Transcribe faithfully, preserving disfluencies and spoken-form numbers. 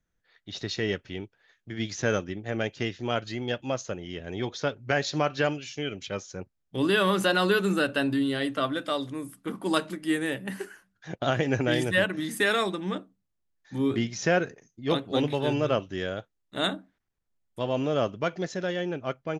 İşte şey yapayım. Bir bilgisayar alayım. Hemen keyfimi harcayayım yapmazsan iyi yani. Yoksa ben şımaracağımı düşünüyorum şahsen. Oluyor mu? Sen alıyordun zaten dünyayı. Tablet aldınız. Kulaklık yeni. Aynen aynen. Bilgisayar, bilgisayar aldın mı? Bu Bilgisayar yok, onu Akbank babamlar işlemci. aldı ya. Ha? Babamlar aldı. Bak mesela aynen Akbank